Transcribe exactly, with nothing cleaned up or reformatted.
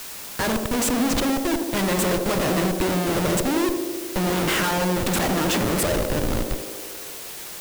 out of place in his judgment, and there's like what that might be in your resume, and then how does that naturally play with it?